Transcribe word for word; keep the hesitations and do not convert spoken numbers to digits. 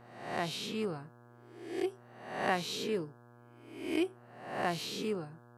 тащила, ты тащил, ты тащила.